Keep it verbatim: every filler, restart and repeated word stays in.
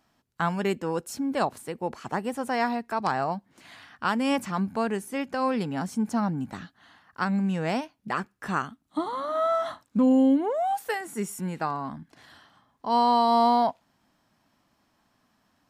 아무래도 침대 없애고 바닥에서 자야 할까 봐요. 아내의 잠버릇을 떠올리며 신청합니다. 악뮤의 낙하. 너무 센스 있습니다. 어...